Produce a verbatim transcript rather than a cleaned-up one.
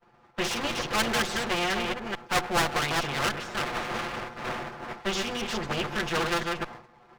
Does she need to understand how cooperation works? Does she need to wait for JoJo's